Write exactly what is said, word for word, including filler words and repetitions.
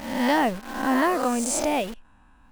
No, I'm not going to stay.